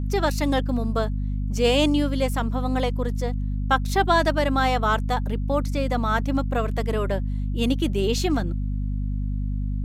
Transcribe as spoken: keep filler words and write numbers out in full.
കുറച്ച് വർഷങ്ങൾക്ക് മുമ്പ് ജെ എൻ യു.വിലെ സംഭവങ്ങളെക്കുറിച്ച് പക്ഷപാതപരമായ വാർത്ത റിപ്പോർട്ട് ചെയ്ത മാധ്യമപ്രവർത്തകരോട് എനിക്ക് ദേഷ്യം വന്നു.